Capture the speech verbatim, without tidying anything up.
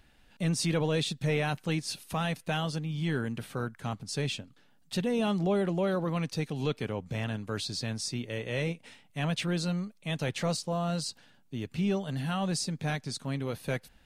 N C double A should pay athletes five thousand dollars a year in deferred compensation. Today on Lawyer to Lawyer, we're going to take a look at O'Bannon versus N C double A, amateurism, antitrust laws, the appeal, and how this impact is going to affect